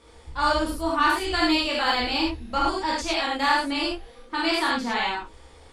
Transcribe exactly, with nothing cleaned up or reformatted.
और उसको हासिल करने के बारे में बहुत अच्छे अंदाज में हमें समझाया।